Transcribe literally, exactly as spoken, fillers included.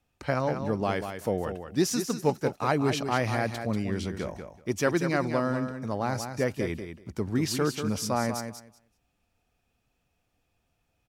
Propel Your Life Forward. This is the book that I wish I had twenty years ago. It's everything I've learned in the last decade with the research and the science